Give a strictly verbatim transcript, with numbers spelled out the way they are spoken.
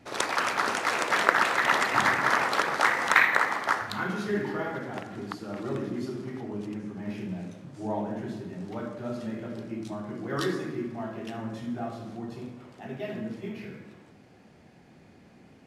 I'm just here to track it out because uh, really these are the people with the information that we're all interested in. What does make up the geek market? Where is the geek market now in two thousand fourteen? And again, in the future.